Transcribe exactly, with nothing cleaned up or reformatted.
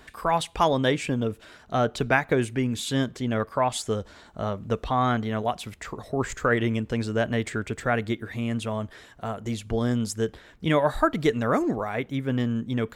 cross-pollination of uh, tobaccos being sent, you know, across the uh, the pond, you know, lots of tr- horse trading and things of that nature to try to get your hands on uh, these blends that, you know, are hard to get in their own right, even in, you know,